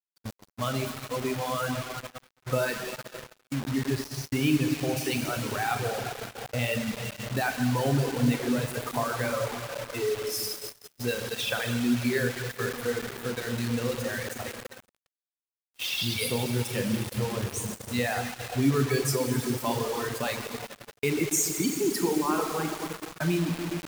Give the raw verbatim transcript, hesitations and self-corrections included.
money from Obi-Wan, but you're just seeing this whole thing unravel, and that moment when they realize the cargo is the, the shiny new gear for, for, for their new military, it's like, shit. Soldiers get new toys. Yeah, we were good soldiers who followed orders. Like, it, it's speaking to a lot of, like, I mean,